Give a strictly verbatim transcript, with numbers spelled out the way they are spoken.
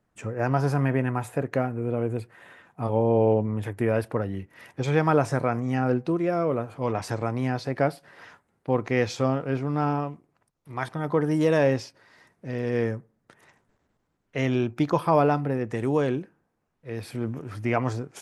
Además, esa me viene más cerca, entonces a veces hago mis actividades por allí. Eso se llama la Serranía del Turia o las, o las Serranías Secas, porque son, es una, más que una cordillera, es eh, el pico Jabalambre de Teruel, es, digamos,